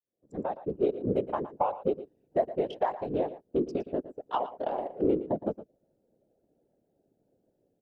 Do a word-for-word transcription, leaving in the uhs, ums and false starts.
in den Antworten, dass wir stärker hier den Tierschutz auch äh, in den